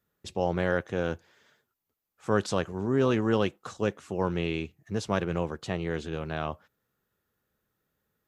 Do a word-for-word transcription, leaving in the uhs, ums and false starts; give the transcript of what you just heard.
Baseball America, for it to like really, really click for me. And this might've been over ten years ago now.